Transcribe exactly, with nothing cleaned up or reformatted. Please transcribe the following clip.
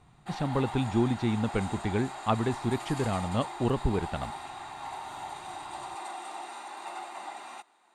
ശമ്പളത്തിൽ ജോലി ചെയ്യുന്ന പെൺകുട്ടികൾ അവിടെ സുരക്ഷിതരാണെന്ന് ഉറപ്പുവരുത്തണം.